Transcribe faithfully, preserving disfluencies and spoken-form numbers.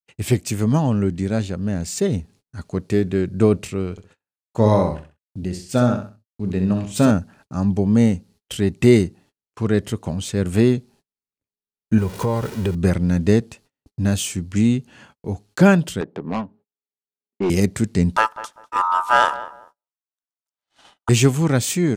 Effectivement, on ne le dira jamais assez. À côté de d'autres corps, des saints ou des non-saints, embaumés, traités pour être conservés, le corps de Bernadette n'a subi aucun traitement et est tout intact. Et je vous rassure,